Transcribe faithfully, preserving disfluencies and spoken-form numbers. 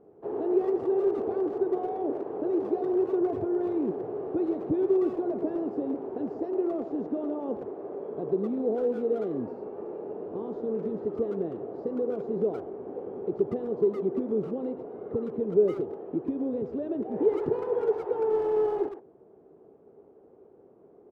And Jens Lehmann's bounced the ball, and he's yelling at the referee. But Yakubu has got a penalty, and Senderos has gone off at the new Holgate ends. Arsenal reduced to ten men. Senderos is off. It's a penalty. Yakubu's won it. Can he convert it? Yakubu against Lehmann. Yakubu scores!